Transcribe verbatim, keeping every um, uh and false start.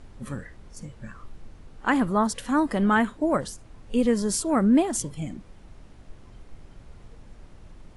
Over, said Ralph. I have lost Falcon, my horse. It is a sore mess of him.